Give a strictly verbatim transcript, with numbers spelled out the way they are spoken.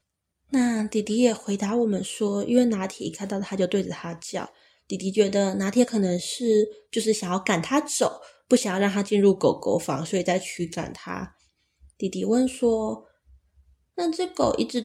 那弟弟也回答我们说，因为拿铁一看到他就对着他叫，弟弟觉得拿铁可能是就是想要赶他走，不想要让他进入狗狗房，所以在驱赶他。弟弟问说，那只狗一直